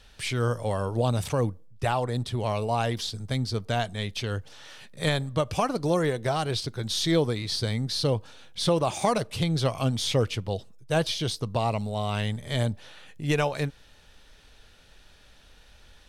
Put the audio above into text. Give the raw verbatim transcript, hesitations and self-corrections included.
sure, or want to throw doubt into our lives and things of that nature. And but part of the glory of God is to conceal these things. So so the heart of kings are unsearchable. That's just the bottom line. And, you know, and